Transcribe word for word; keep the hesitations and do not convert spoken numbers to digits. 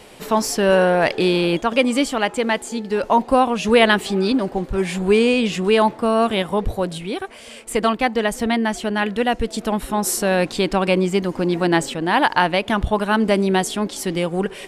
L'enfance euh, est organisée sur la thématique de encore jouer à l'infini, donc on peut jouer, jouer encore et reproduire. C'est dans le cadre de la Semaine nationale de la petite enfance euh, qui est organisée donc au niveau national avec un programme d'animation qui se déroule